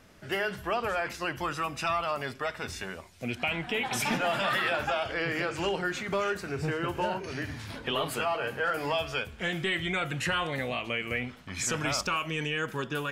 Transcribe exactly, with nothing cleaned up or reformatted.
Dan's brother actually puts rum chata on his breakfast cereal. On his pancakes? No, he, has, uh, he has little Hershey bars in the cereal bowl. And he, he loves it. it. Aaron loves it. And Dave, you know I've been traveling a lot lately. Somebody have. stopped me in the airport. They're like,